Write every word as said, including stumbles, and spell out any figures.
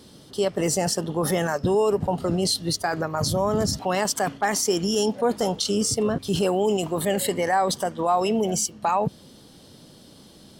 Aqui a presença do governador, o compromisso do Estado do Amazonas com esta parceria importantíssima que reúne governo federal, estadual e municipal.